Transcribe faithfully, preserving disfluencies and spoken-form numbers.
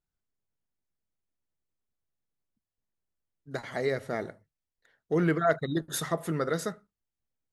ده حقيقة فعلا. قول لي بقى، كان ليك صحاب في المدرسة؟